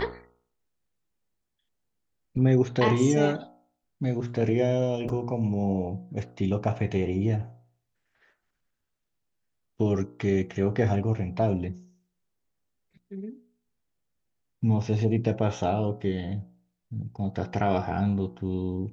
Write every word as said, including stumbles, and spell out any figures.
Me hacer, gustaría, me gustaría algo como estilo cafetería, porque creo que es algo rentable. ujú, No sé si a ti te ha pasado que cuando estás trabajando, tú